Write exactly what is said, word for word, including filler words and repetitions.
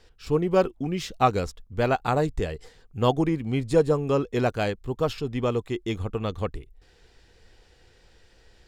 শনিবার উনিশ আগস্ট বেলা আড়াইটায় নগরীর মির্জাজঙ্গল এলাকায় প্রকাশ্য দিবালোকে এ ঘটনা ঘটে